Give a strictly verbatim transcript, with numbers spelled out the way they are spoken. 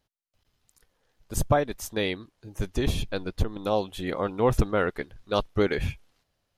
Despite its name, the dish and the terminology are North American, not British.